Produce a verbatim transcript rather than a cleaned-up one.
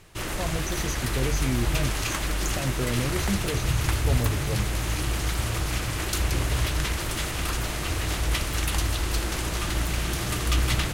a muchos escritores y dibujantes, tanto de medios impresos como de cómics.